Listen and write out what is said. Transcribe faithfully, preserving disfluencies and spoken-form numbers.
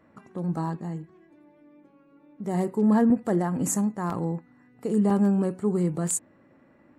aktong bagay. Dahil kung mahal mo pala ang isang tao, kailangang may pruwebas